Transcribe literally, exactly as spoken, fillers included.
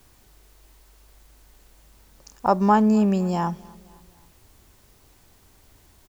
обмани меня